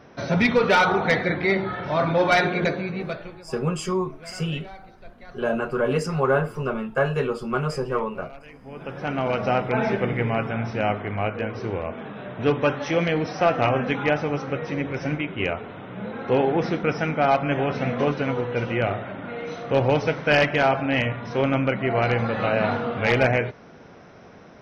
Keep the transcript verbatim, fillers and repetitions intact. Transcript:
सभी को जागरूक रह करके और मोबाइल की गतिविधि बच्चों के... Según Xu Xi, la naturaleza moral fundamental de los humanos es la bondad. बहुत अच्छा नवाचार प्रिंसिपल के माध्यम से आपके माध्यम से हुआ, जो बच्चियों में उत्साह था और जिज्ञासा उस बच्ची ने प्रश्न भी किया, तो उस प्रश्न का आपने बहुत संतोषजनक उत्तर दिया। तो हो सकता है कि आपने सौ नंबर के बारे में बताया, महिला है